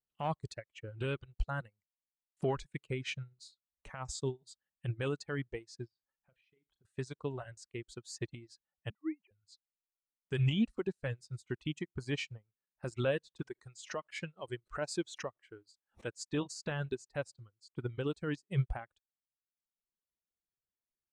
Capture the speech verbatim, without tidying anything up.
architecture and urban planning, fortifications, castles, and military bases have shaped the physical landscapes of cities and regions. The need for defense and strategic positioning has led to the construction of impressive structures that still stand as testaments to the military's impact